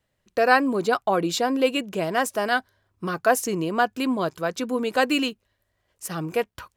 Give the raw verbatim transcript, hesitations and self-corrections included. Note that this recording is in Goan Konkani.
एक्टरान म्हजें ऑडिशन लेगीत घेनासतना म्हाका सिनेमांतली म्हत्वाची भुमिका दिली. सामकें थक्क